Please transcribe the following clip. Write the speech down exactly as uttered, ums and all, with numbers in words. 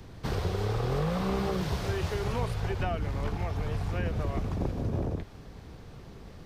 Еще и нос придавлен, возможно, из-за этого